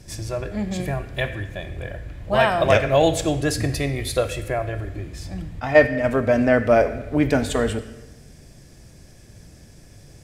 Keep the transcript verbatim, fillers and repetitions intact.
pieces of it. Mm-hmm. She found everything there. Wow. Like, like yep. an old school discontinued stuff, she found every piece. I have never been there, but we've done stories with